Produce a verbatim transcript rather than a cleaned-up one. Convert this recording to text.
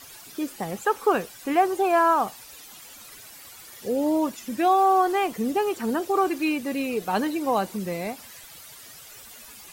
시스타의 So Cool 들려주세요. 오, 주변에 굉장히 장난꾸러기들이 많으신 것 같은데